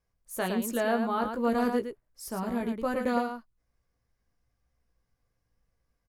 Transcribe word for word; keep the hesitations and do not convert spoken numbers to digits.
சயின்ஸ்ல மார்க் வராது, சார் அடிப்பாருடா.